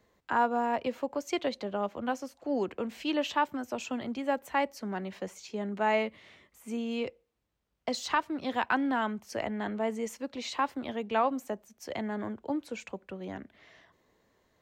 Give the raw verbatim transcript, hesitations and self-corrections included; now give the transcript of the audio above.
Aber ihr fokussiert euch darauf und das ist gut. Und viele schaffen es auch schon in dieser Zeit zu manifestieren, weil sie es schaffen, ihre Annahmen zu ändern, weil sie es wirklich schaffen, ihre Glaubenssätze zu ändern und umzustrukturieren.